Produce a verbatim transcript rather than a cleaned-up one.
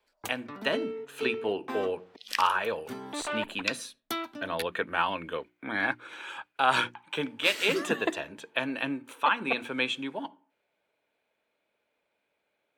And then Fleeple or I or Sneakiness, and I'll look at Mal and go, meh, uh, can get into the tent and, and find the information you want.